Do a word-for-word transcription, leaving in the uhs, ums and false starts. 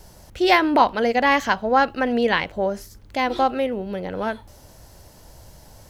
พี่แอมบอกมาเลยก็ได้ค่ะเพราะว่ามันมีหลายโพสต์แก้มก็ไม่รู้เหมือนกันว่า